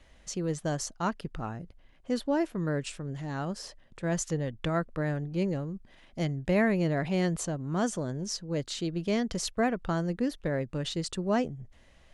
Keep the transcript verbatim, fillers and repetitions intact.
As he was thus occupied, his wife emerged from the house, dressed in a dark brown gingham, and bearing in her hand some muslins, which she began to spread upon the gooseberry bushes to whiten.